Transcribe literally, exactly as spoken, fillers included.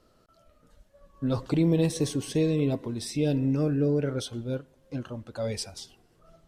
Los crímenes se suceden y la policía no logra resolver el rompecabezas.